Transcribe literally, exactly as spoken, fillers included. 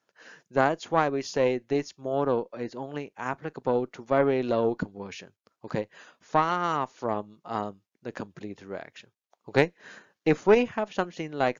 That's why we say this model is only applicable to very low conversion, okay, far from um, the complete reaction, okay. If we have something like